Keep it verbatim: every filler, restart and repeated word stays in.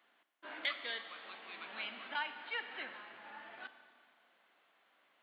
It's good. Winside Jutsu.